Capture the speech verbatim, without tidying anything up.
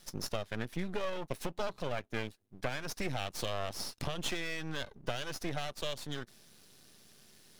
and stuff. And if you go to Football Collective, Dynasty Hot Sauce, punch in Dynasty Hot Sauce in your